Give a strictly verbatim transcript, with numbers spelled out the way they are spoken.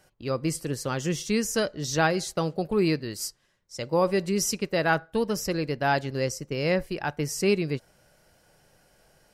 e obstrução à justiça já estão concluídos. Segovia disse que terá toda a celeridade do S T F a terceira investigação.